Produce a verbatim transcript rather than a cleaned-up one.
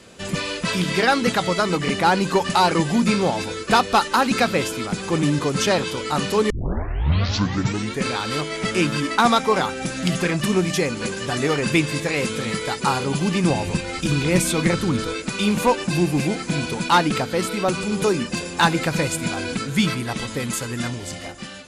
Il grande capodanno grecanico a Rogù di nuovo. Tappa Alica Festival con in concerto Antonio del Mediterraneo e gli Amacorà il trentuno dicembre dalle ore ventitré e trenta a Rogù di nuovo. Ingresso gratuito. Info w w w punto alicafestival punto it. Alica Festival. Vivi la potenza della musica.